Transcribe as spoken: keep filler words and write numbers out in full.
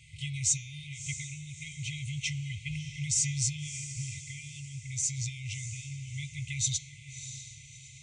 Aqui nessa área ficarão até o dia vinte e oito. Não precisa marcar, não precisa agendar no momento em que isso está